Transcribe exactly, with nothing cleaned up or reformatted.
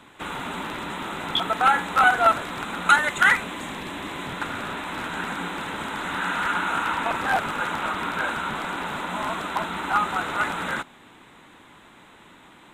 On the back side of it. By the train. What's that? Oh, I'll down my right here.